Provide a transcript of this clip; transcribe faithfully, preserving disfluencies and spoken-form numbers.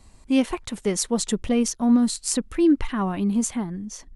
The effect of this was to place almost supreme power in his hands.